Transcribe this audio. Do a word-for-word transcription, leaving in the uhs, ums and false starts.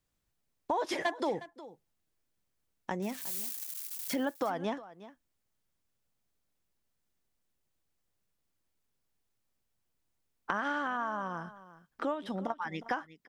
어, 젤라또. 아니야? 젤라또 아니야? 아, 그럼 정답 아닐까?